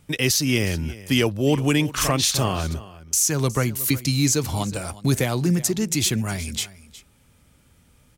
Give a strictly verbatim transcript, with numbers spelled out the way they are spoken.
S E N, the award-winning Crunch Time. Celebrate fifty years of Honda with our limited edition range.